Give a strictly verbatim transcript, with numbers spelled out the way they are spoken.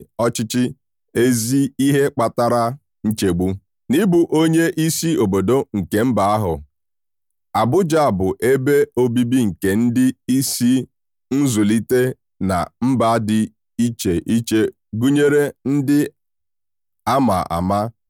ọchịchị ezi ihe kpatara nchegbu. N'ịbụ onye isi obodo nke mba ahụ, Abuja bụ ebe obibi nke ndị isi nzụlite na mba dị iche iche gụnyere ndị ama ama